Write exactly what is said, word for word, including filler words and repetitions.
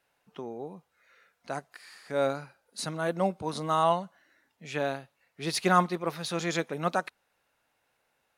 tu, tak jsem najednou poznal, že vždycky nám ty profesoři řekli, no tak